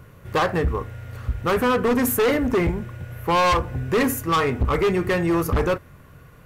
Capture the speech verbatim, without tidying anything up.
that network. Now if you want to do the same thing for this line, again you can use either